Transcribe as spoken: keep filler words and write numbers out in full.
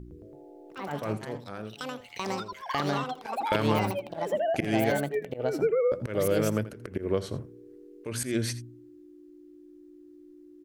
Alto, alto, cama, cama, que diga verdaderamente peligroso. Verdaderamente peligroso. Por si,